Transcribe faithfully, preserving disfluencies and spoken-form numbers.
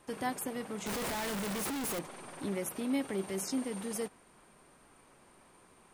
të taksave për qytetarët dhe bizneset, investime prej pesëqind e dyzet